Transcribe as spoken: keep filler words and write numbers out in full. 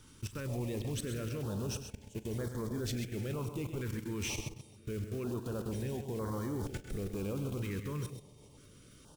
στους εμβολιασμούς εργαζόμενους στο τομέα της φροντίδας ηλικιωμένων και εκπαιδευτικούς. Το εμβόλιο κατά του νέου κορονοϊού, προτεραιότητα των ηγετών,